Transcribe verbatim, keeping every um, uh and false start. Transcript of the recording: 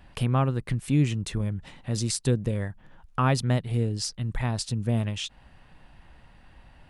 came out of the confusion to him as he stood there. Eyes met his and passed and vanished.